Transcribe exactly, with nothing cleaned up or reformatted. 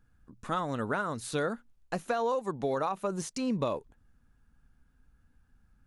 Prowling around, sir. I fell overboard off of the steamboat.